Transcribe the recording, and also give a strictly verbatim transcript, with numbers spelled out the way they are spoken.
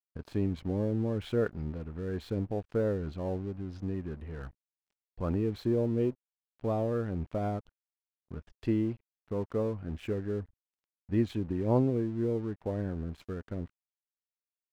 It seems more and more certain that a very simple fare is all that is needed here. Plenty of seal meat, flour, and fat, with tea, cocoa, and sugar. These are the only real requirements for a comfortable